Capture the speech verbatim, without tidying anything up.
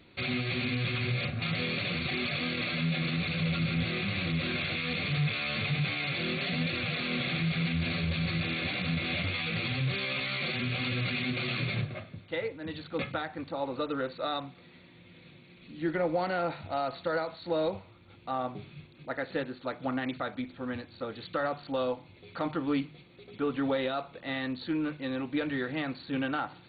Okay, and then it just goes back into all those other riffs. Um, you're going to want to uh, start out slow. Um, like I said, it's like one ninety-five beats per minute, so just start out slow, comfortably build your way up, and soon, and it'll be under your hands soon enough.